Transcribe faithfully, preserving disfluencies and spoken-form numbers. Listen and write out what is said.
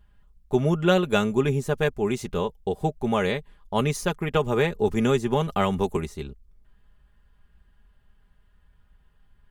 কুমুদলাল গাংগুলী হিচাপে পৰিচিত অশোক কুমাৰে অনিচ্ছাকৃতভাৱে অভিনয় জীৱন আৰম্ভ কৰিছিল।